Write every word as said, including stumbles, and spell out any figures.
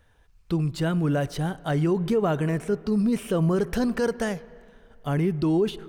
तुमच्या मुलाच्या अयोग्य वागण्याचं तुम्ही समर्थन करताय आणि दोष